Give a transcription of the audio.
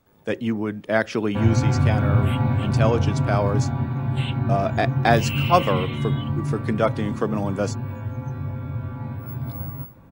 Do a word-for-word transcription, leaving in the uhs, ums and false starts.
that you would actually use these counterintelligence powers uh, as cover for, for conducting a criminal investigation.